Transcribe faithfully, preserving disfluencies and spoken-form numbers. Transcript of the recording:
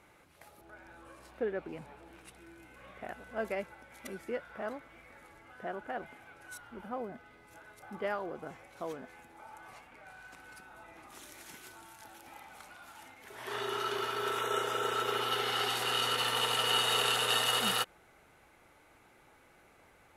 Put it up again. Paddle. Okay. You see it? Paddle. Paddle, paddle. With a hole in it. Dowel with a hole in it.